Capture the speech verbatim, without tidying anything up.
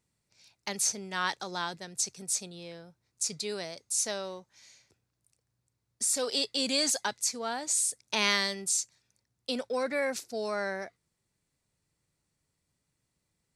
and to not allow them to continue to do it. So, so it, it is up to us. And in order for